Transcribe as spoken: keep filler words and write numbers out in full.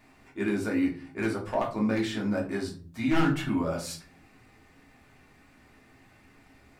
It is a, it is a proclamation that is dear to us.